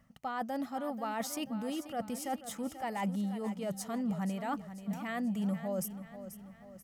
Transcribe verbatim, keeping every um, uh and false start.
उत्पादनहरू वार्षिक दुई प्रतिशत छुटका लागि योग्य छन् भनेर ध्यान दिनुहोस्।